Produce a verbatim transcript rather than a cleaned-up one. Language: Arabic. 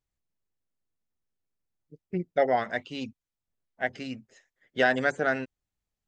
أكيد طبعا، أكيد. أكيد. يعني مثلا